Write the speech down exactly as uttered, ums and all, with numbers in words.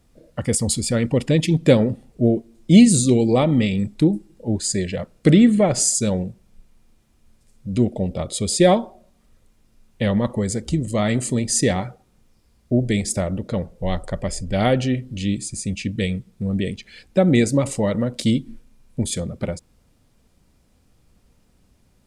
a questão social é importante, então o isolamento, ou seja, a privação do contato social, é uma coisa que vai influenciar o bem-estar do cão, ou a capacidade de se sentir bem no ambiente. Da mesma forma que funciona para